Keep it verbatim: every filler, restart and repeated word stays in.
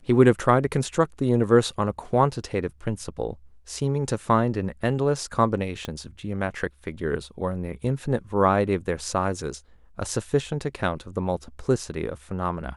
He would have tried to construct the universe on a quantitative principle, seeming to find in endless combinations of geometric figures or in the infinite variety of their sizes a sufficient account of the multiplicity of phenomena.